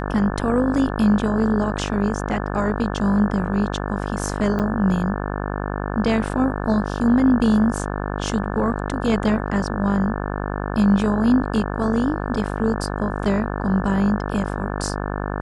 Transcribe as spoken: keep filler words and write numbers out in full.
can thoroughly enjoy luxuries that are beyond the reach of his fellow men. Therefore, all human beings should work together as one, enjoying equally the fruits of their combined efforts.